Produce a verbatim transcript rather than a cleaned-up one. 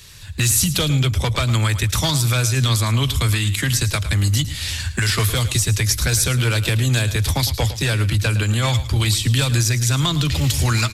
Les six tonnes de propane ont été transvasées dans un autre véhicule cet après-midi. Le chauffeur qui s'est extrait seul de la cabine a été transporté à l'hôpital de Niort pour y subir des examens de contrôle.